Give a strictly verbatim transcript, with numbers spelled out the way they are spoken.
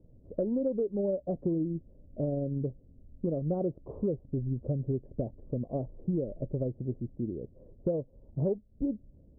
a little bit more echoey and, you know, not as crisp as you've come to expect from us here at Device Odyssey Studios. So I hope it